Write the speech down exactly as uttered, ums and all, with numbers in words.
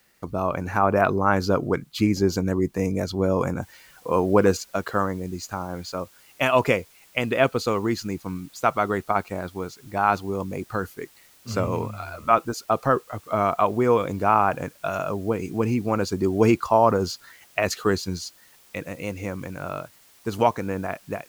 about and how that lines up with Jesus and everything as well, and uh, what is occurring in these times. So, and okay, and the episode recently from Stop by Grace podcast was God's Will Made Perfect. So mm. uh, about this a, per, uh, a will in God and uh, a way what He wanted us to do, what He called us as Christians in, in Him, and uh, just walking in that that